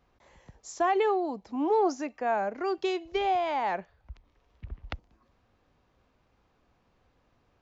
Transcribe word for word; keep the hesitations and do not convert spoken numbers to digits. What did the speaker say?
Салют, музыка, руки вверх!